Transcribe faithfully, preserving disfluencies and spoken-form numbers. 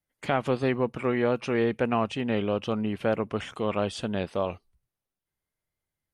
Cafodd ei wobrwyo drwy ei benodi'n aelod o nifer o bwyllgorau seneddol.